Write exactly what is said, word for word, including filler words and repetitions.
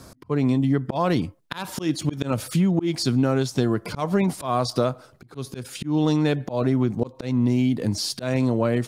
putting into your body. Athletes within a few weeks have noticed they're recovering faster because they're fueling their body with what they need and staying away